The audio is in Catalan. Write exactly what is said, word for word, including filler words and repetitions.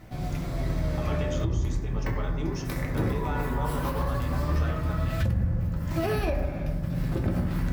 Amb aquests nous sistemes operatius també va arribar una nova manera d'usar internet.